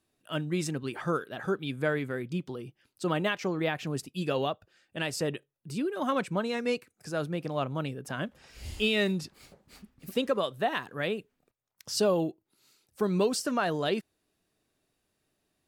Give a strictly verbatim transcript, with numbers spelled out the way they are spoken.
unreasonably hurt. That hurt me very, very deeply. So my natural reaction was to ego up. And I said, do you know how much money I make? Because I was making a lot of money at the time. And think about that, right? So for most of my life,